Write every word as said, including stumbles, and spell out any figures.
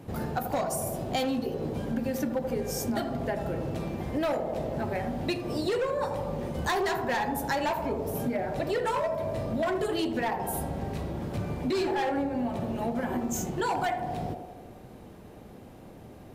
Of course. Any day. Because the book is not the, that good. No. Okay. Be- you know, I love brands. I love clothes. Yeah. But you don't want to read brands. Do you? I don't even want to know brands. No, but